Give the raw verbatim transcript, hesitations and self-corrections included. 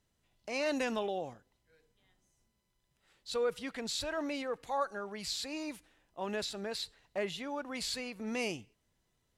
and in the Lord. So if you consider me your partner, receive Onesimus as you would receive me.